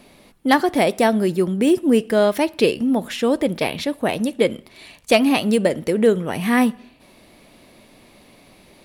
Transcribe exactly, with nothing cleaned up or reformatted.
Nó có thể cho người dùng biết nguy cơ phát triển một số tình trạng sức khỏe nhất định, chẳng hạn như bệnh tiểu đường loại hai.